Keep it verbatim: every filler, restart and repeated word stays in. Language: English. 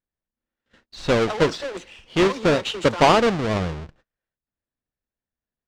So, folks, here's the, the bottom line.